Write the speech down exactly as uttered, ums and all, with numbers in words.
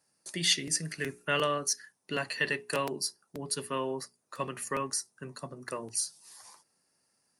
Species include mallards, black-headed gulls, water voles, common frogs and common gulls.